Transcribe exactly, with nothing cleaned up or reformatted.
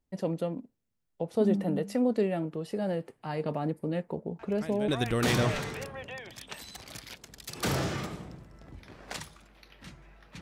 점점 없어질 텐데 음. 친구들이랑도 시간을 아이가 많이 보낼 거고 그래서 the tornado.